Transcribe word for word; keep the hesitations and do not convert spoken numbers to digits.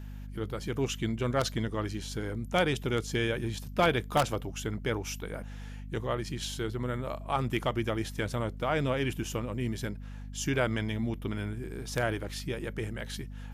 Ruskin, John Ruskin, joka oli siis taidehistorioitsija ja, ja siis taidekasvatuksen perustaja, joka oli siis semmoinen antikapitalisti ja sanoi, että ainoa edistys on, on ihmisen sydämen niin muuttuminen sääliväksi ja, ja pehmeäksi.